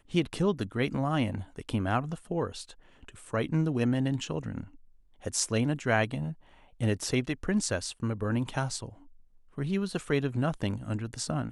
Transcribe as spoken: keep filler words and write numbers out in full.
He had killed the great lion that came out of the forest to frighten the women and children, had slain a dragon, and had saved a princess from a burning castle, for he was afraid of nothing under the sun.